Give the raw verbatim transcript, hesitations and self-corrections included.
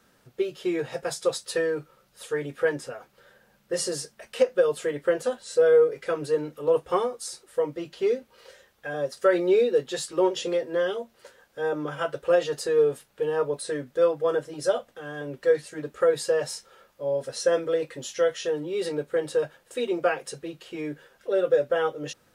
B Q Hephaestus two three D printer. This is a kit build three D printer, so it comes in a lot of parts from B Q. Uh, it's very new, they're just launching it now. Um, I had the pleasure to have been able to build one of these up and go through the process of assembly, construction, using the printer, feeding back to B Q a little bit about the machine.